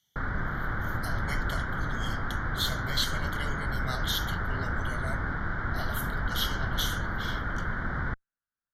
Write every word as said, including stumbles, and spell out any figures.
El nèctar produït serveix per atreure animals que col·laboraran a la fecundació de les flors.